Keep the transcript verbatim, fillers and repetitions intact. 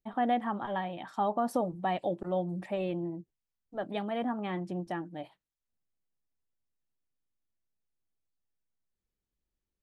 ไม่ค่อยได้ทำอะไรอะเขาก็ส่งไปอบรมเทรนแบบยังไม่ได้ทำงานจริงจังเลย